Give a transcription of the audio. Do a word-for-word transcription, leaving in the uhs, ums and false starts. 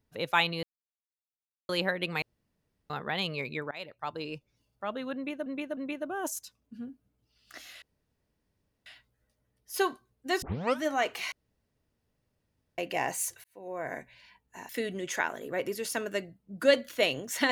if I knew really hurting my running, you're you're right. It probably probably wouldn't be the be the be the best. Mm-hmm. So there's really like, I guess, for uh, food neutrality, right? These are some of the good things